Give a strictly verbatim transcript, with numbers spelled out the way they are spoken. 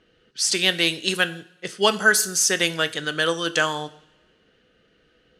standing, even if one person's sitting like in the middle of the dome,